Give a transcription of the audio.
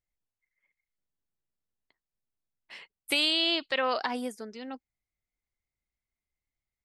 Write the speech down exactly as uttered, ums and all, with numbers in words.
Sí, pero ahí es donde uno,